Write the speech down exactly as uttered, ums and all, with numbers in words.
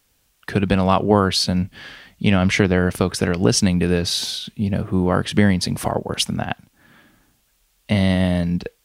could have been a lot worse. And, you know, I'm sure there are folks that are listening to this, you know, who are experiencing far worse than that. And